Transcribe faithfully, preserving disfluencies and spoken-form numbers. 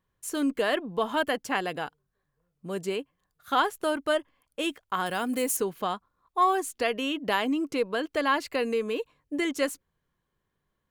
سن کر بہت اچھا لگا! مجھے خاص طور پر ایک آرام دہ صوفہ اور اسٹڈی ڈائننگ ٹیبل تلاش کرنے میں دلچسپی